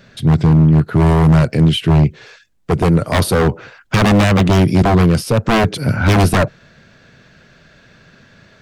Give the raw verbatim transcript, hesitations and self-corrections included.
within your career in that industry, but then also how to navigate either being a separate, uh, how does that